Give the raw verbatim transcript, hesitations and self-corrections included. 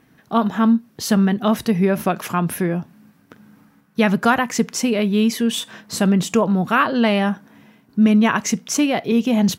om ham, som man ofte hører folk fremføre. Jeg vil godt acceptere Jesus som en stor morallærer, men jeg accepterer ikke hans